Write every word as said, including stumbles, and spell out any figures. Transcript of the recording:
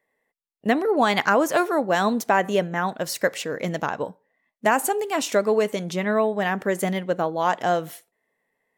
Number one, I was overwhelmed by the amount of scripture in the Bible. That's something I struggle with in general when I'm presented with a lot of